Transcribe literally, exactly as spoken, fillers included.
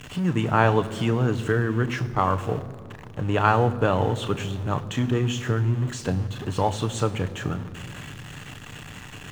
The king of the Isle of Kila is very rich and powerful, and the Isle of Bells, which is about two days' journey in extent, is also subject to him.